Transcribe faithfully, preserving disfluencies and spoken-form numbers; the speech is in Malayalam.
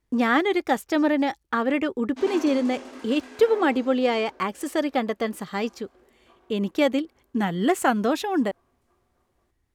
ഞാൻ ഒരു കസ്റ്റമറിന് അവരുടെ ഉടുപ്പിന് ചേരുന്ന ഏറ്റവും അടിപൊളിയായ ആക്സസറി കണ്ടെത്താൻ സഹായിച്ചു, എനിക്ക് അതിൽ നല്ല സന്തോഷമുണ്ട്.